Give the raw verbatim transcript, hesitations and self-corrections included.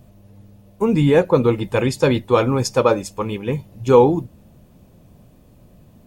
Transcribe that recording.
Un día, cuando el guitarrista habitual no estaba disponible, Joe